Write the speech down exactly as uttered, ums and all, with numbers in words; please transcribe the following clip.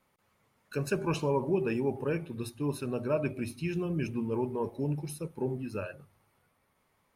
В конце прошлого года его проект удостоился награды престижного международного конкурса промдизайна.